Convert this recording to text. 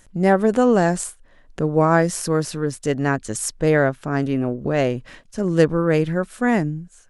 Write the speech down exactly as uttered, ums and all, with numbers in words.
Nevertheless, the wise sorceress did not despair of finding a way to liberate her friends.